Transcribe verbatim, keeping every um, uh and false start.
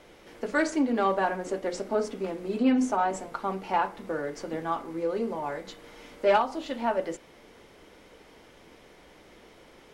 The first thing to know about them is that they're supposed to be a medium-sized and compact bird, so they're not really large. They also should have a